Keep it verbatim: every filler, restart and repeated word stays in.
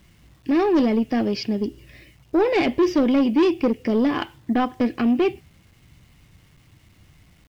நான் உங்கள் லலிதா வைஷ்ணவி. போன எபிசோட்ல இதே கிற்கல்ல டாக்டர் அம்பேத்